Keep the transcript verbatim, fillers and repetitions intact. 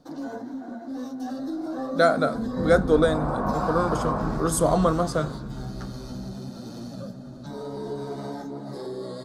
لا لا بجد والله، مكرونه بشاميل، رز معمر مثلا.